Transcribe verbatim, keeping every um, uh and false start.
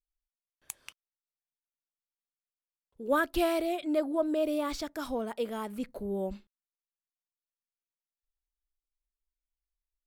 Wa kerĩ nĩguo mĩĩrĩ ya Shakahola ĩgathikwo.